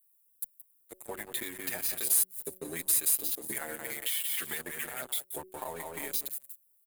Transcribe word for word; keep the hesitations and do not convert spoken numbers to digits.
According to Tacitus, the belief systems of the Iron Age, Germanic tribes were polytheistic.